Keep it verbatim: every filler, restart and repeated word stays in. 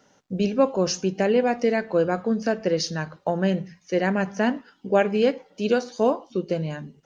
Bilboko ospitale baterako ebakuntza-tresnak omen zeramatzan guardiek tiroz jo zutenean.